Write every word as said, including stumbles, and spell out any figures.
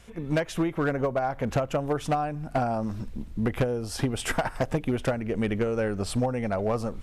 next week we're going to go back and touch on verse nine um, because he was try I think he was trying to get me to go there this morning, and I wasn't